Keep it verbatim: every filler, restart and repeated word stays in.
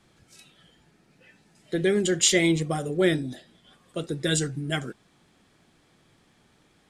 The dunes are changed by the wind, but the desert never.